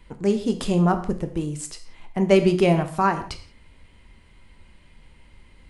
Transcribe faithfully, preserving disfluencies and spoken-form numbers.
Lehi came up with the beast, and they began a fight.